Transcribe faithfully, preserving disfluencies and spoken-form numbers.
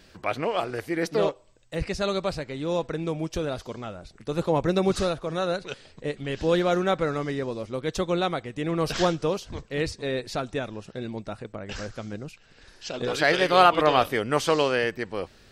¿no? Al decir esto... No. Es que ¿sabes lo que pasa? Que yo aprendo mucho de las cornadas. Entonces, como aprendo mucho de las cornadas, eh, me puedo llevar una, pero no me llevo dos. Lo que he hecho con Lama, que tiene unos cuantos, es eh, saltearlos en el montaje para que parezcan menos. Eh, o sea, es de toda la programación, no solo de tiempo de...